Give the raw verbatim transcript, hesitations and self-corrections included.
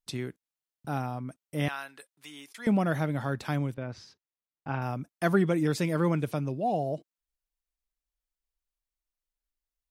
Institute. Um, and the three and one are having a hard time with this. Um, everybody, you're saying everyone defend the wall.